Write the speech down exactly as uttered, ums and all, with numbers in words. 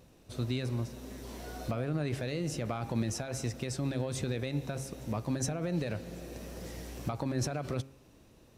sus diezmos. Va a haber una diferencia, va a comenzar, si es que es un negocio de ventas, va a comenzar a vender, va a comenzar a prosperar.